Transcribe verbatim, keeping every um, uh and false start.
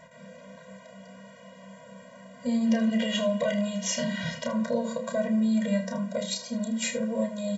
Я недавно лежал в больнице, там плохо кормили, я там почти ничего не